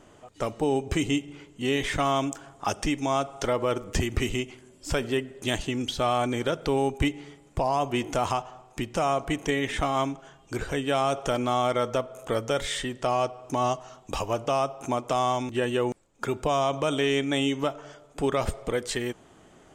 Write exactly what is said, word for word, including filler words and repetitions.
तपोभिः येषाम् अतिमात्रवर्धिभिः स यज्ञहिंसानिरतोऽपि पावितः पितापि तेषां गृहयातनारदप्रदर्शितात्मा भवदात्मतां ययौ कृपाबलेनैव पुरः प्रचेत्